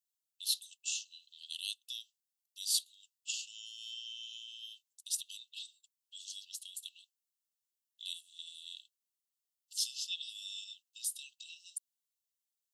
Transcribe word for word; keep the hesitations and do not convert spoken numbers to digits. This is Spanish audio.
Escucho moderato, escucho está mal, no sé si está, está mal. Eh, sí, sí, va a estar tres.